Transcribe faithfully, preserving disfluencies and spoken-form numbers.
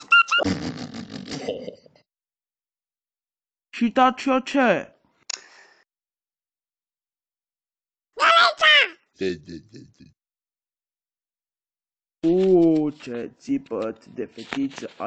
Świtaciacie. Uuu, ce țipăt de fetiță.